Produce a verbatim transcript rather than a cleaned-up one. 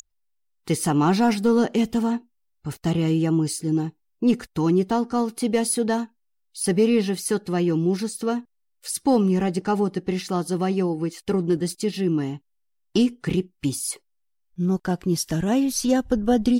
«Ты сама жаждала этого?» — повторяю я мысленно. «Никто не толкал тебя сюда. Собери же все твое мужество, вспомни, ради кого ты пришла завоевывать труднодостижимое, и крепись». Но как ни стараюсь я подбодрить